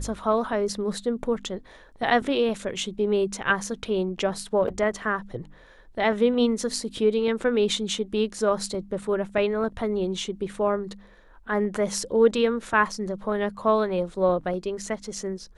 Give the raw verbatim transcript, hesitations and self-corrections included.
of Hull House most important, that every effort should be made to ascertain just what did happen, that every means of securing information should be exhausted before a final opinion should be formed, and this odium fastened upon a colony of law-abiding citizens.